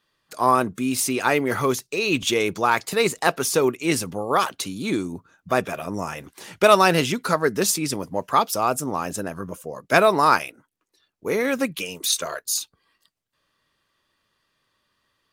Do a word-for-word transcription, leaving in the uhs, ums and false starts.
on B C. I am your host, A J Black. Today's episode is brought to you by BetOnline. BetOnline has you covered this season with more props, odds, and lines than ever before. BetOnline, where the game starts.